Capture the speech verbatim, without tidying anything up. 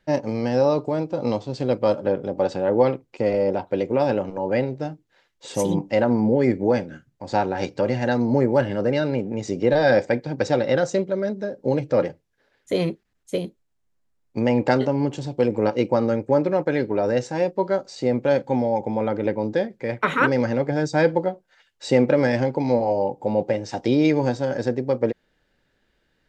Eh, me he dado cuenta, no sé si le, pa- le, le parecerá igual, que las películas de los noventa son, Sí, eran muy buenas. O sea, las historias eran muy buenas y no tenían ni, ni siquiera efectos especiales. Era simplemente una historia. sí, sí. Me encantan mucho esas películas. Y cuando encuentro una película de esa época, siempre como, como la que le conté, que es, Ajá. me imagino que es de esa época, siempre me dejan como, como pensativos, esa- ese tipo de películas.